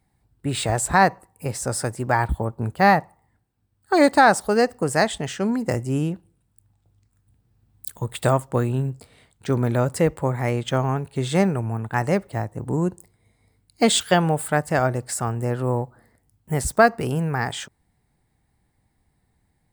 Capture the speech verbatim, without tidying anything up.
بیش از حد احساساتی برخورد میکرد. آیا تو از خودت گذشت نشون میدادی؟ اکتاو با این جملات پرهیجان که ژن رو منقلب کرده بود، عشق مفرط الکساندر رو نسبت به این معشوق